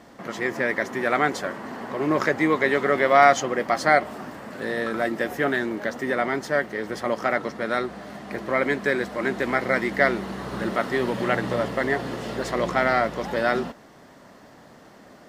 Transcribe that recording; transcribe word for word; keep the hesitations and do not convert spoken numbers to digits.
Presidencia de Castilla-La Mancha, con un objetivo que yo creo que va a sobrepasar eh, la intención en Castilla-La Mancha, que es desalojar a Cospedal, que es probablemente el exponente más radical del Partido Popular en toda España, desalojar a Cospedal.